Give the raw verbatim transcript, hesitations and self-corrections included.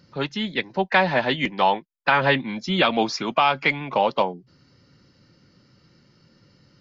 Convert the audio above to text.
佢知盈福街係喺元朗，但係唔知有冇小巴經嗰度